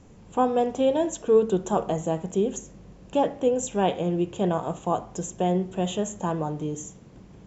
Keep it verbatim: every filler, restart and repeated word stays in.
from maintenance crew to top executives get things right and we cannot afford to spend precious time on this